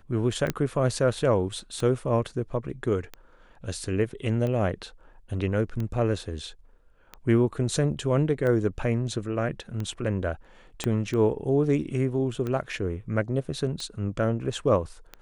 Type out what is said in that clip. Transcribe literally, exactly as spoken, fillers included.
We will sacrifice ourselves so far to the public good as to live in the light and in open palaces. We will consent to undergo the pains of light and splendour, to endure all the evils of luxury, magnificence, and boundless wealth,